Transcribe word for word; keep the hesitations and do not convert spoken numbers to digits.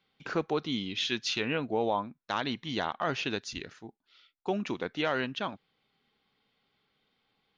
科波蒂是前任国王达里毕亚二世的姐夫，公主的第二任丈夫。